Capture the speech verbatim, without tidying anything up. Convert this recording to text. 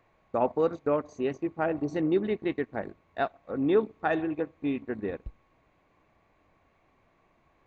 toppers.csv file. This is a newly created file. A, a new file will get created there.